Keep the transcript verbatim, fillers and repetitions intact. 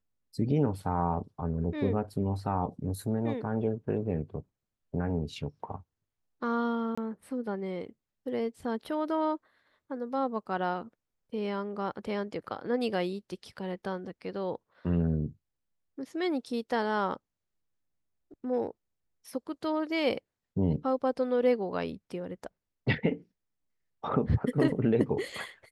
次のさ、あの、6うん、月のさ、娘のうん。誕生日プレゼント何にしよっか。ああ、そうだね。それさ、ちょうど、あの、ばあばから提案が、提案っていうか、何がいいって聞かれたんだけど、うん、娘に聞いたら、もう、即答で、うん。パウパトのレゴがいいって言われた。パウパトのレゴ。